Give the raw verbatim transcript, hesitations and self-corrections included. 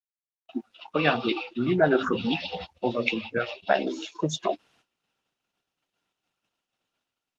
Regardez, l'humanophobie provoque une peur panique constante.